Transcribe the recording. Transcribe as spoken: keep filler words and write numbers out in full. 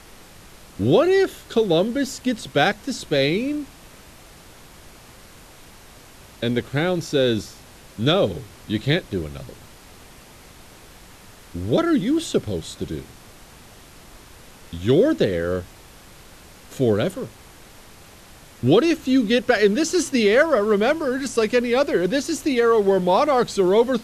What if Columbus gets back to Spain? And the crown says, no, you can't do another one. What are you supposed to do? You're there forever. What if you get back, and this is the era, remember, just like any other, this is the era where monarchs are overthrown.